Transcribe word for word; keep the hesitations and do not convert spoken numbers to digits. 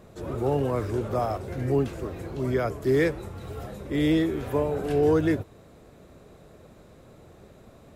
Vão ajudar muito o I A T e vão, ou ele